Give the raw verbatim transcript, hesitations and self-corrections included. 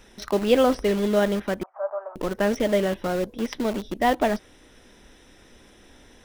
Los gobiernos del mundo han enfatizado la importancia del alfabetismo digital para